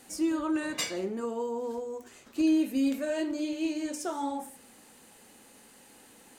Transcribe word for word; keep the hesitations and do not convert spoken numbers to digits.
sur le créneau, qui vit venir son